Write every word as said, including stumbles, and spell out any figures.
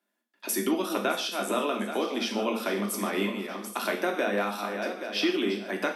הסידור החדש עזר לה מאוד לשמור על חיים עצמאיים, אך הייתה בעיה אחת, שירלי הייתה